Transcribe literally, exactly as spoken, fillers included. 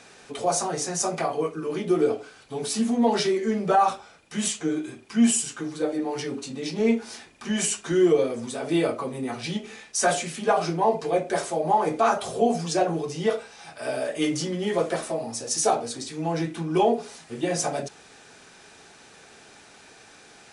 trois cents et cinq cents calories de l'heure. Donc si vous mangez une barre plus que, plus ce que vous avez mangé au petit déjeuner, plus que euh, vous avez euh, comme énergie, ça suffit largement pour être performant et pas trop vous alourdir euh, et diminuer votre performance. C'est ça, parce que si vous mangez tout le long, eh bien ça va...